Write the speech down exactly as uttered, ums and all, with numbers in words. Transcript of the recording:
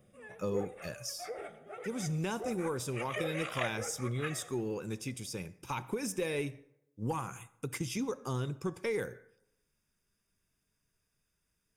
O S. There was nothing worse than walking into class when you're in school and the teacher saying, pop quiz day. Why? Because you were unprepared.